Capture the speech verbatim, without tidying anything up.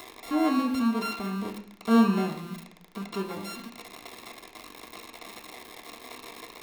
How I misunderstand it. Amen. Okay, welcome.